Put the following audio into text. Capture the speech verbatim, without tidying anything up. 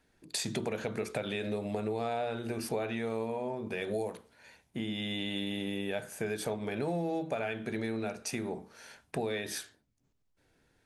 Si tú, por ejemplo, estás leyendo un manual de usuario de Word y accedes a un menú para imprimir un archivo, pues